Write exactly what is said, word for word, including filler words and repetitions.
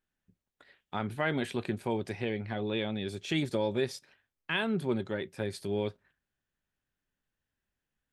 I'm very much looking forward to hearing how Leonie has achieved all this and won a Great Taste Award.